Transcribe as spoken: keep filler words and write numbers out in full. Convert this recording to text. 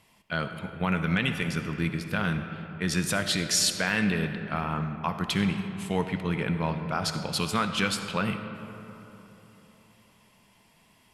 uh, one of the many things that the league has done is it's actually expanded um, opportunity for people to get involved in basketball. So it's not just playing.